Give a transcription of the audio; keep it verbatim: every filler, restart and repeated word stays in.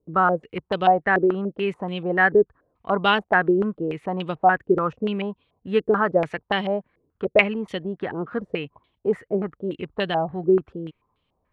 بعض اتباع تابعین کے سن ولادت اور بعض تابعین کے سن وفات کی روشنی میں یہ کہا جا سکتا ہے کہ پہلی صدی کے آخر سے اس عہد کی ابتدا ہو گئی تھی۔